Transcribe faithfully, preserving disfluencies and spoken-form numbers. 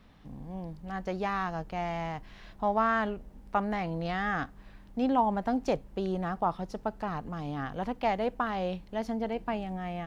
น่าจะยากอะแกเพราะว่าตำแหน่งเนี้ยนี่รอมาตั้งเจ็ดปีนะกว่าเขาจะประกาศใหม่อ่ะแล้วถ้าแกได้ไปแล้วฉันจะได้ไปยังไงอ่ะ